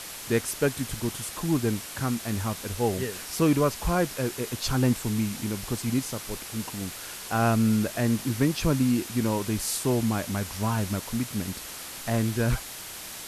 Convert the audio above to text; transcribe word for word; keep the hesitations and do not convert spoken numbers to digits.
they expect you to go to school, then come and help at home. Yes. So it was quite a, a challenge for me, you know, because you need support. Um, and eventually, you know, they saw my, my drive, my commitment, and uh,